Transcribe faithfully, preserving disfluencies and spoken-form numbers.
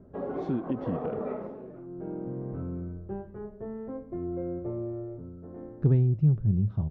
是一体的。各位听众朋友您好，